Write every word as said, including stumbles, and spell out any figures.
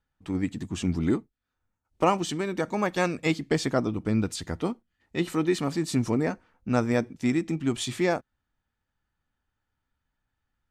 του Διοικητικού Συμβουλίου. Πράγμα που σημαίνει ότι ακόμα και αν έχει πέσει κάτω από το πενήντα τοις εκατό, έχει φροντίσει με αυτή τη συμφωνία να διατηρεί την πλειοψηφία